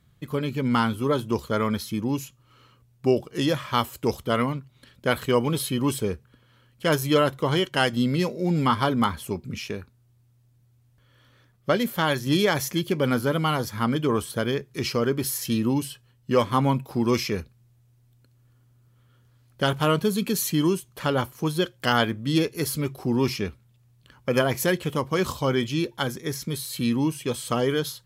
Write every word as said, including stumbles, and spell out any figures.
میکنه که منظور از دختران سیروس بقعه هفت دختران در خیابون سیروسه که از زیارتگاه‌های قدیمی اون محل محسوب میشه. ولی فرضیه اصلی که به نظر من از همه درست‌تره اشاره به سیروس یا همان کوروشه. در پرانتز این که سیروس تلفظ غربی اسم کوروشه و در اکثر کتاب‌های خارجی از اسم سیروس یا سایرس